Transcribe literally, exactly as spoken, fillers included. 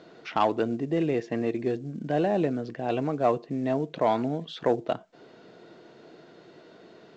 Šaudant didelės energijos dalelėmis galima gauti neutronų srautą.